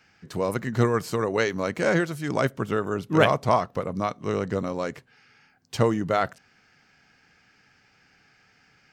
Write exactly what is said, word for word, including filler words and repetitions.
twelve, it could sort of wait and be like, yeah, here's a few life preservers, but right. I'll talk, but I'm not really going to like tow you back.